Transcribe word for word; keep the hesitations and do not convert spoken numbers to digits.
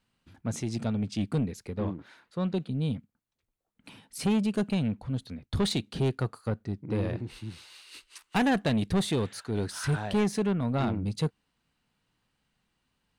まあ、政治家の道行くんですけど、うん、その時に政治家兼この人ね都市計画家って言って、うん、新たに都市を作る設計するのがめちゃくちゃ